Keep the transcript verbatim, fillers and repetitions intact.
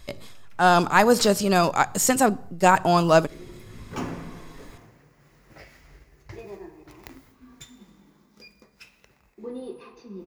Um, I was just, you know, since I got on Love.